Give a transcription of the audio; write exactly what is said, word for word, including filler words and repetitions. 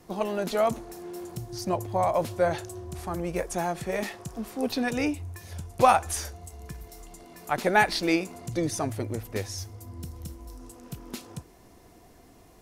Hole on the job, it's not part of the fun we get to have here, unfortunately, but I can actually do something with this.